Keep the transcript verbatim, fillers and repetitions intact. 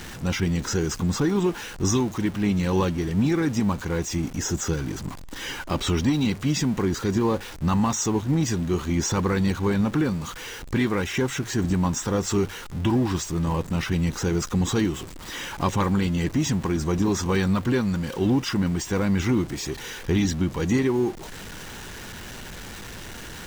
отношение к Советскому Союзу, за укрепление лагеря мира, демократии и социализма. Обсуждение писем происходило на массовых митингах и собраниях военнопленных, превращавшихся в демонстрацию дружественного отношения к Советскому Союзу. Оформление писем производилось военнопленными, лучшими мастерами живописи, резьбы по дереву,